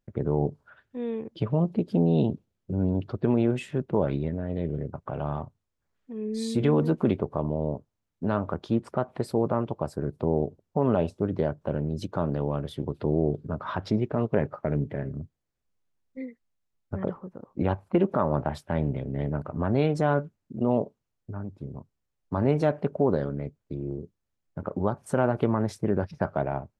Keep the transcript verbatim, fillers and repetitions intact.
だけど、うん。基本的に、うん、とても優秀とは言えないレベルだから、う資料ーん。作りとかも、なんか気使って相談とかすると、本来一人でやったらにじかんで終わる仕事を、なんかはちじかんくらいかかるみたいな。うん。なんか、なるほど。やってる感は出したいんだよね。なんか、マネージャーの、なんていうの。マネージャーってこうだよねっていう、なんか、上っ面だけ真似してるだけだから、